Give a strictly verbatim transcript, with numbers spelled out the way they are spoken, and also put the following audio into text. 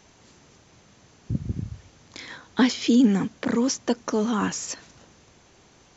афина просто класс